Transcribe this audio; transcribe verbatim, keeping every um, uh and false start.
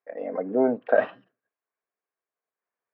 يعني مجنون.